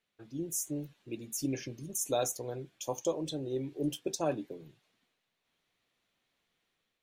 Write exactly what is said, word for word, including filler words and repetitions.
an Diensten, medizinischen Dienstleistungen, Tochterunternehmen und Beteiligungen.